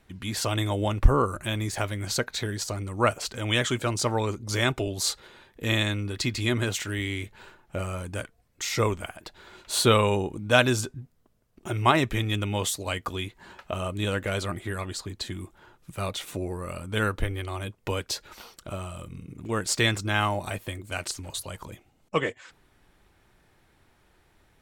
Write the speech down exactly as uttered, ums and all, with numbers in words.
be signing a one per, and he's having the secretary sign the rest. And we actually found several examples in the T T M history uh, that show that. So that is, in my opinion, the most likely. Uh, the other guys aren't here, obviously, to vouch for uh, their opinion on it, but um, where it stands now, I think that's the most likely. Okay.